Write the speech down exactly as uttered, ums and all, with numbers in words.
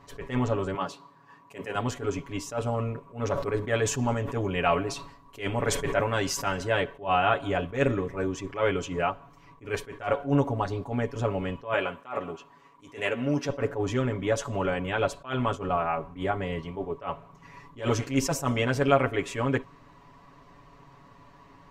respetemos a los demás, que entendamos que los ciclistas son unos actores viales sumamente vulnerables, que debemos respetar una distancia adecuada y al verlos reducir la velocidad y respetar uno coma cinco metros al momento de adelantarlos y tener mucha precaución en vías como la avenida Las Palmas o la vía Medellín-Bogotá. Y a los ciclistas también hacer la reflexión de